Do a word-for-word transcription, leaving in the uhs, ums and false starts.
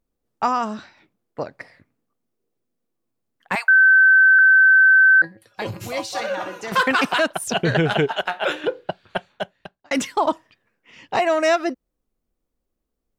Ah, uh, look. I I wish I had a different answer. I don't I don't have a